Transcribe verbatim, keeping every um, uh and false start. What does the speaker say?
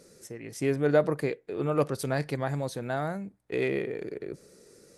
serie. Sí, es verdad, porque uno de los personajes que más emocionaban, eh,